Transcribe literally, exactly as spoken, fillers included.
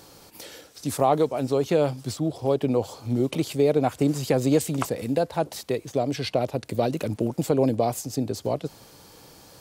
Die Frage, ob ein solcher Besuch heute noch möglich wäre, nachdem sich ja sehr viel verändert hat. Der Islamische Staat hat gewaltig an Boden verloren, im wahrsten Sinne des Wortes.